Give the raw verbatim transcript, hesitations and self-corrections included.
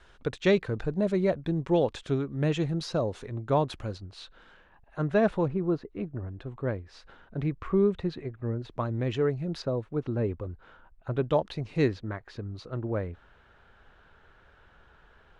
But Jacob had never yet been brought to measure himself in God's presence, and therefore he was ignorant of grace, and he proved his ignorance by measuring himself with Laban and adopting his maxims and ways.